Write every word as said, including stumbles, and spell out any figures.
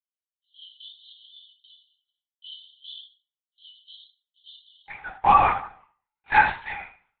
Testing.